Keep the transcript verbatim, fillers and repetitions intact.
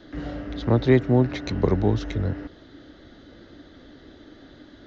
смотреть мультики барбоскины